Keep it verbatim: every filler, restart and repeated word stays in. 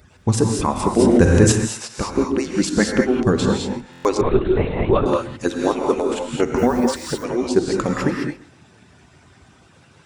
Was it possible that this stolidly respectable person was of the same blood as one of the most notorious criminals in the country?